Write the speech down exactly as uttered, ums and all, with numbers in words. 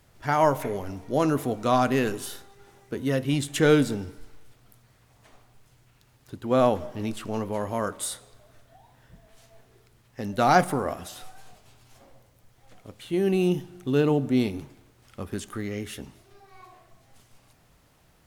powerful and wonderful God is, but yet he's chosen to dwell in each one of our hearts and die for us, a puny little being of his creation.